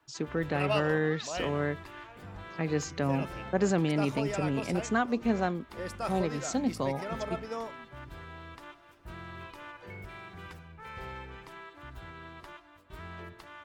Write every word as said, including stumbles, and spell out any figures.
super diverse, or I just don't. That doesn't mean anything to me. And it's not because I'm trying to be cynical. It's because